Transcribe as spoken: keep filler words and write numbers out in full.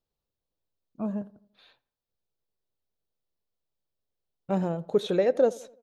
Aham. Aham. Curte letras?